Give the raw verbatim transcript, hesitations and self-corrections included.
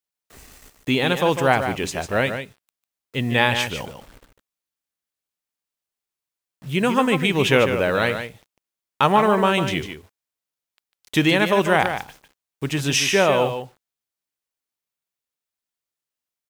The, the N F L, N F L draft, draft we just had, right? right? In, In Nashville. Nashville. You know, you know how many people, people showed up to that, right? right? I want to remind, remind you, you to the, to N F L, N F L draft, draft, which is a show